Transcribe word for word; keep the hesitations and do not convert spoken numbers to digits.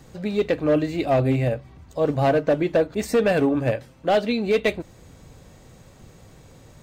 भी ये टेक्नोलॉजी आ गई है और भारत अभी तक इससे महरूम है। नाजरीन, ये टेक्नोलॉजी